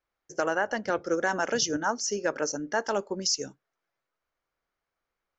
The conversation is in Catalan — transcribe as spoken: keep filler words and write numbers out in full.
de la data en què el programa regional siga presentat a la Comissió.